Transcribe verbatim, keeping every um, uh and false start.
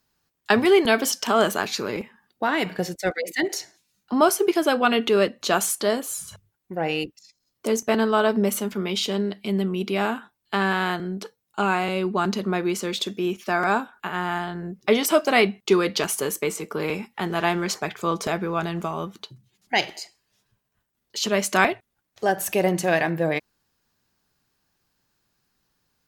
I'm really nervous to tell this, actually. Why? Because it's so recent? Mostly because I want to do it justice. Right. There's been a lot of misinformation in the media, and I wanted my research to be thorough, and I just hope that I do it justice, basically, and that I'm respectful to everyone involved. Right. Should I start? Let's get into it. I'm very